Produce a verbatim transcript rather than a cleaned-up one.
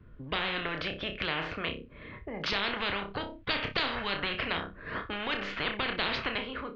Biology کی class میں جانوروں کو کٹتا ہوا دیکھنا مجھ سے برداشت نہیں ہوتا۔